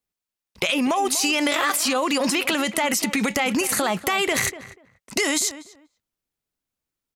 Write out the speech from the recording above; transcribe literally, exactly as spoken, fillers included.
De emotie en de ratio die ontwikkelen we tijdens de puberteit niet gelijktijdig. Dus